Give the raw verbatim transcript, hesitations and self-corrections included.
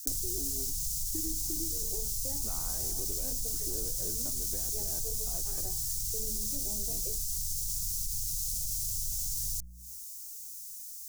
Nej, ved du hvad, de sidder jo alle sammen med hver deres iPad. Gå nu lige rundt